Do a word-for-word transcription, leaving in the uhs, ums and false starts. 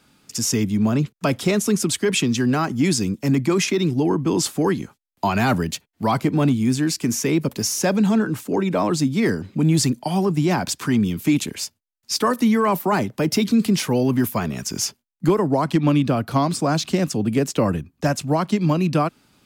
To save you money by canceling subscriptions you're not using and negotiating lower bills for you. On average, Rocket Money users can save up to seven hundred forty dollars a year when using all of the app's premium features. Start the year off right by taking control of your finances. Go to rocketmoney.com slash cancel to get started. That's rocketmoney dot com.